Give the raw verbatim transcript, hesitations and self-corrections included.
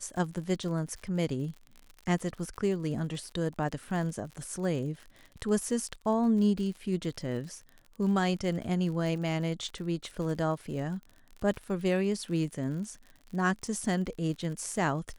of the Vigilance Committee, as it was clearly understood by the friends of the slave, to assist all needy fugitives who might in any way manage to reach Philadelphia, but for various reasons, not to send agents south